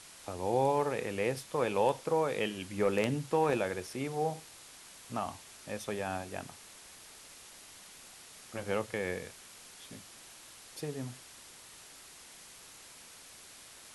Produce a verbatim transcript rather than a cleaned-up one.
el esto, el otro, el violento, el agresivo. No, eso ya, ya no. Prefiero que... Sí, sí, dime.